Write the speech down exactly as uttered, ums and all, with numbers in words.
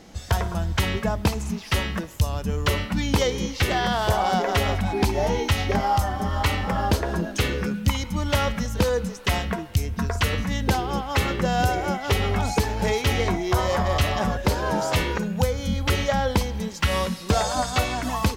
I'm man come with a message from the Father of creation. Father of creation. To the people of this earth, it's time to get yourself in order. Hey, yeah, yeah. You see the way we are living is not right.